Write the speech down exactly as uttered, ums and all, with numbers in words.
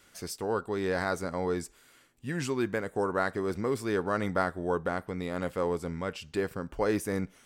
historically, it hasn't always usually been a quarterback. It was mostly a running back award back when the N F L was a much different place. And